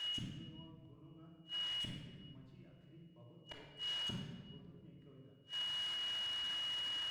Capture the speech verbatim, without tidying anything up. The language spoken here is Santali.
ᱤᱧ ᱱᱚᱶᱟ ᱜᱚᱱᱚᱝᱟᱱ ᱴᱤᱠᱤᱴ ᱢᱟᱹᱪᱤ ᱟᱹᱠᱷᱨᱤᱧ ᱵᱟᱵᱚᱫ ᱛᱮ ᱵᱚᱛᱚᱨᱤᱧ ᱟᱹᱭᱠᱟᱹᱣ ᱮᱫᱟ ᱾